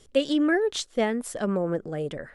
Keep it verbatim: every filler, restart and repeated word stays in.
They emerged thence a moment later.